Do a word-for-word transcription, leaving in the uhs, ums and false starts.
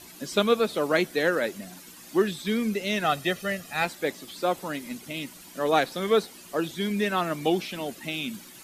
And some of us are right there right now. We're zoomed in on different aspects of suffering and pain in our lives. Some of us are zoomed in on emotional pain